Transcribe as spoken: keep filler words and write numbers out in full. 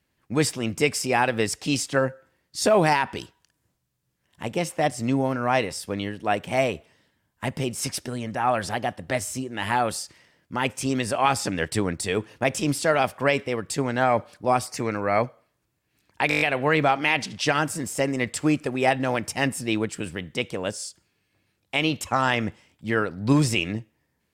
whistling Dixie out of his keister. So happy. I guess that's new owneritis when you're like, hey, I paid six billion dollars. I got the best seat in the house. My team is awesome. They're two and two. My team started off great. They were two and oh, lost two in a row. I got to worry about Magic Johnson sending a tweet that we had no intensity, which was ridiculous. Anytime you're losing,